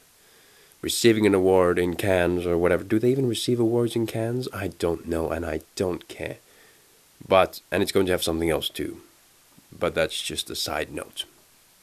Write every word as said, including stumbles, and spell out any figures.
receiving an award in Cannes or whatever. Do they even receive awards in Cannes? I don't know, and I don't care. But, and it's going to have something else too. But that's just a side note.